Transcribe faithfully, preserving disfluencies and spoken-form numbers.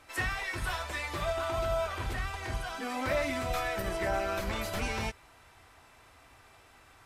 Tell you something, oh, the way you want has got me speaking.